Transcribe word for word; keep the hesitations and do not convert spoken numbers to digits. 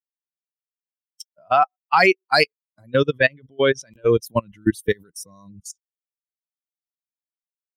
Uh, I I I know the Venga Boys. I know it's one of Drew's favorite songs.